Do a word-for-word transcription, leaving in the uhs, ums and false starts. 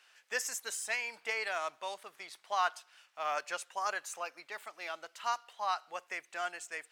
This is the same data on both of these plots, uh, just plotted slightly differently. On the top plot, what they've done is they've